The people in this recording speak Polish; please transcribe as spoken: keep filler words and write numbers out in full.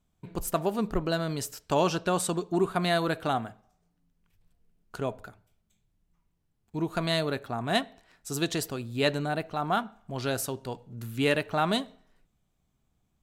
Podstawowym problemem jest to, że te osoby uruchamiają reklamę. Kropka. Uruchamiają reklamę. Zazwyczaj jest to jedna reklama, może są to dwie reklamy